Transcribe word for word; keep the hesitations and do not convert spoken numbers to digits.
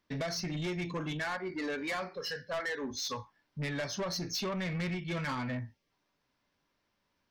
ai bassi rilievi collinari del Rialto Centrale Russo, nella sua sezione meridionale.